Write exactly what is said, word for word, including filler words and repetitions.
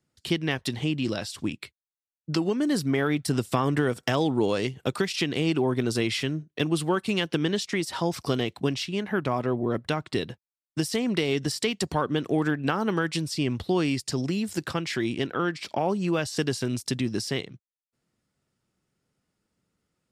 kidnapped in Haiti last week. The woman is married to the founder of Elroy, a Christian aid organization, and was working at the ministry's health clinic when she and her daughter were abducted. The same day, the State Department ordered non-emergency employees to leave the country and urged all U S citizens to do the same.